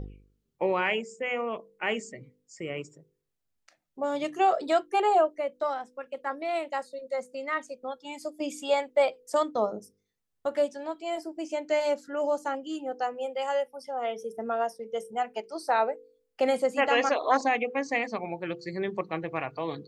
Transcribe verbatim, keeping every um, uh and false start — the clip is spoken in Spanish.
O Aice o Aice. Sí, Aice. Bueno, yo creo, yo creo que todas, porque también el gastrointestinal, si tú no tienes suficiente, son todos, porque si tú no tienes suficiente flujo sanguíneo, también deja de funcionar el sistema gastrointestinal, que tú sabes que necesita Pero más. eso, o sea, yo pensé eso, como que el oxígeno es importante para todo.